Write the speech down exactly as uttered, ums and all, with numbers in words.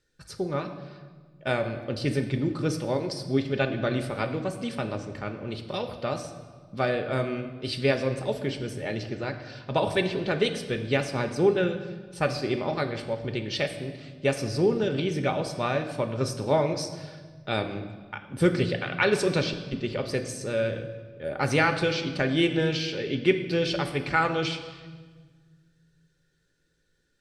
Hunger. Ähm, und hier sind genug Restaurants, wo ich mir dann über Lieferando was liefern lassen kann. Und ich brauche das, weil ähm, ich wäre sonst aufgeschmissen, ehrlich gesagt. Aber auch wenn ich unterwegs bin, hier hast du halt so eine, das hattest du eben auch angesprochen mit den Geschäften, hier hast du so eine riesige Auswahl von Restaurants. Ähm, wirklich alles unterschiedlich, ob es jetzt äh, asiatisch, italienisch, ägyptisch, afrikanisch.